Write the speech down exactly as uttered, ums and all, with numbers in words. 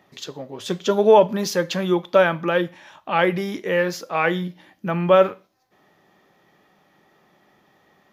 शिक्षकों को शिक्षकों को अपनी शैक्षणिक योग्यता, employ I D, S I number